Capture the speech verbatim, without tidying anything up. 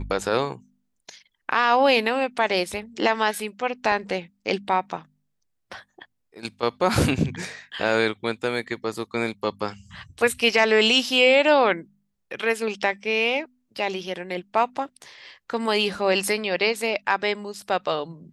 pasado. Ah, bueno, me parece. La más importante, el Papa. El Papa. A ver, cuéntame qué pasó con el Papa. Pues que ya lo eligieron. Resulta que ya eligieron el Papa. Como dijo el señor ese, Habemus Papam.